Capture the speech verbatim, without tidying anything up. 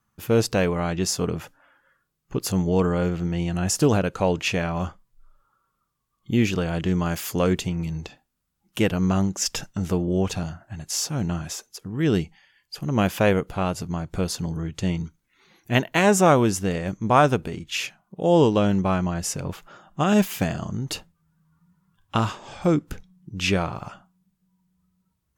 The first day where I just sort of put some water over me and I still had a cold shower. Usually I do my floating and get amongst the water, and it's so nice. It's really, it's one of my favourite parts of my personal routine. And as I was there by the beach, all alone by myself, I found a hope jar.